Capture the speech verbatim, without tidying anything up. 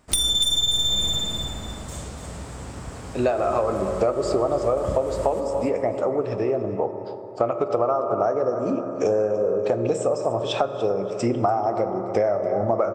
لا لا هقول لك، ده بصي وانا صغير خالص خالص دي كانت اول هديه من بابا. فانا كنت بلعب بالعجله دي، آه، كان لسه اصلا ما فيش حد كتير معاه عجل وبتاع، وهما بقى